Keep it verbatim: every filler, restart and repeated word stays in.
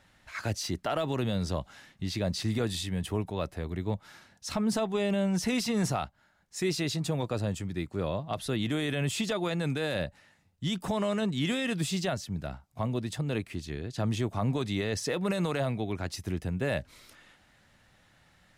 다 같이 따라 부르면서 이 시간 즐겨주시면 좋을 것 같아요. 그리고 삼, 사 부에는 새신사 세 시에 신청곡과 사연 준비되어 있고요. 앞서 일요일에는 쉬자고 했는데 이 코너는 일요일에도 쉬지 않습니다. 광고 뒤 첫노래 퀴즈. 잠시 후 광고 뒤에 세븐의 노래 한 곡을 같이 들을 텐데